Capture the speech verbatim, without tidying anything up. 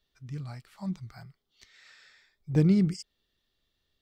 the like fountain pen. The nib